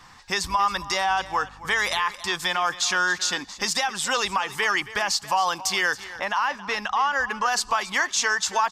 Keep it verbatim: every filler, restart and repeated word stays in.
His mom and dad were very active in our church, and his dad was really my very best volunteer. And I've been honored and blessed by your church watching